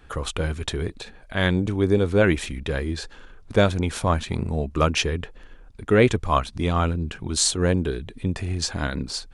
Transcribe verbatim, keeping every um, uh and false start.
crossed over to it, and within a very few days, without any fighting or bloodshed, the greater part of the island was surrendered into his hands.